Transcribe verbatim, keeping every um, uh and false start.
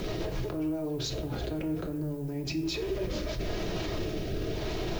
Пожалуйста, второй канал найдите.